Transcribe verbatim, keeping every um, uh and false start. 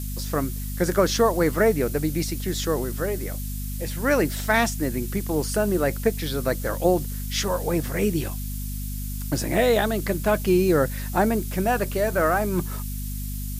from, because it goes shortwave radio, W B C Q's shortwave radio. It's really fascinating. People will send me like pictures of like their old shortwave radio. I'm saying, hey, I'm in Kentucky, or I'm in Connecticut, or I'm